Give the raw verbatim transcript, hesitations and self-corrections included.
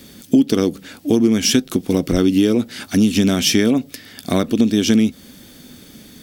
útrok, urobíme všetko podľa pravidiel a nič nenašiel, ale potom tie ženy